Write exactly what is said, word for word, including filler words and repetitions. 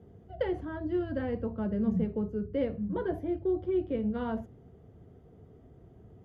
にじゅう代さんじゅう代とかでの整骨ってまだ成功経験が